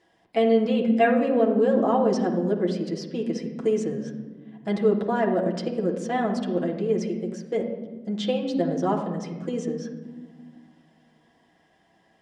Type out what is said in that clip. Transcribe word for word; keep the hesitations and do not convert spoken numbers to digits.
And indeed, everyone will always have the liberty to speak as he pleases, and to apply what articulate sounds to what ideas he thinks fit, and change them as often as he pleases.